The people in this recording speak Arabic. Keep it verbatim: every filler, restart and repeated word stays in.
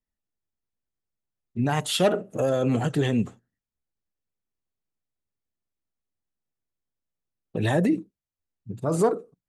من ناحية الشرق آه، المحيط الهندي. الهادي. بتهزر.